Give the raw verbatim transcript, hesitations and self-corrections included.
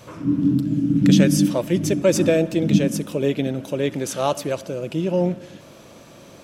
Geschätzte Frau Vizepräsidentin, geschätzte Kolleginnen und Kollegen des Rats wie auch der Regierung,